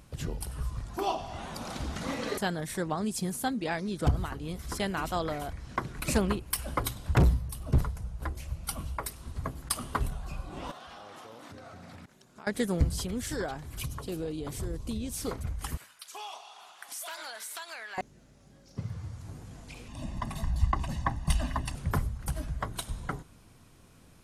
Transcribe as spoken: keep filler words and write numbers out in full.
球。赛呢是王励勤三比二逆转了马林，先拿到了胜利。而这种形式啊，这个也是第一次。三个三个人来。